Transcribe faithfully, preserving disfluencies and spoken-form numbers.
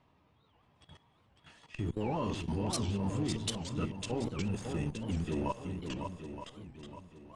He was most of it that told him faint in the water.